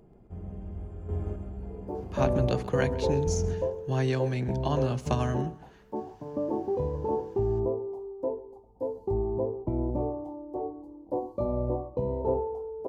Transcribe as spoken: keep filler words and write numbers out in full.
Department of Corrections, Wyoming Honor Farm,